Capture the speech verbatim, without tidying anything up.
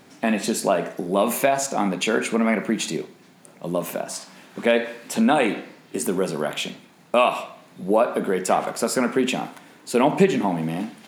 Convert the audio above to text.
and it's just like love fest on the church, what am I going to preach to you? A love fest. Okay? Tonight is the resurrection. Oh, what a great topic. So that's what I'm going to preach on. So don't pigeonhole me, man.